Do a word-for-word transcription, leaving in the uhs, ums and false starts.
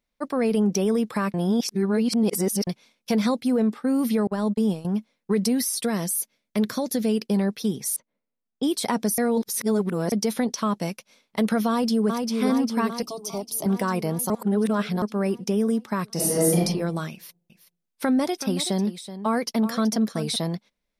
Incorporating daily practices can help you improve your well-being, reduce stress, and cultivate inner peace. Each episode will a different topic and provide you with ten practical tips and guidance on how to incorporate daily practices into your life. From meditation, art, and contemplation